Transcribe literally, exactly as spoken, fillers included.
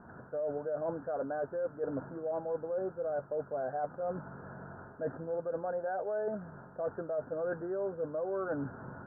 So we'll get home and try to match up, get him a few lawnmower blades that I hopefully I have some. Make some little bit of money that way. Talk to him about some other deals, a mower, and